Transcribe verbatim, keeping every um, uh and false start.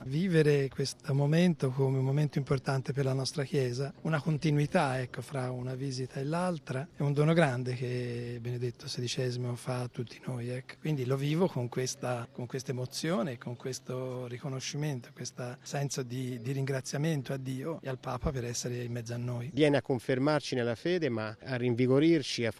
Vivere questo momento come un momento importante per la nostra Chiesa, una continuità ecco, fra una visita e l'altra, è un dono grande che Benedetto sedicesimo fa a tutti noi. Ecco. Quindi lo vivo con questa, con questa emozione, con questo riconoscimento, questo senso di, di ringraziamento a Dio e al Papa per essere in mezzo a noi. Viene a confermarci nella fede, ma a rinvigorirci, a